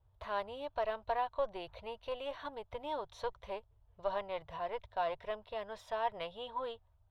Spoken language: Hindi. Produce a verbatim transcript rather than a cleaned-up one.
स्थानीय परंपरा को देखने के लिए हम इतने उत्सुक थे, वह निर्धारित कार्यक्रम के अनुसार नहीं हुई